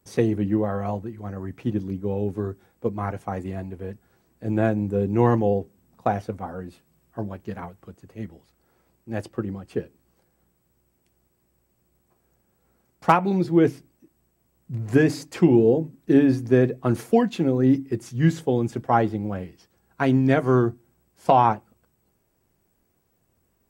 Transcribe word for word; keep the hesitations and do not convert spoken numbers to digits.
save a U R L that you want to repeatedly go over but modify the end of it. And then the normal class of vars are what get output to tables. And that's pretty much it. Problems with this tool is that, unfortunately, it's useful in surprising ways. I never thought